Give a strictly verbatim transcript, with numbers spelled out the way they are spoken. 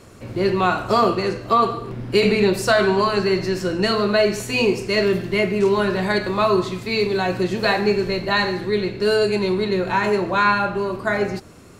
That's my uncle, that's uncle. It be them certain ones that just uh, never make sense. That'll, that be the ones that hurt the most, you feel me? Like, cause you got niggas that die that's really thugging and really out here wild doing crazy.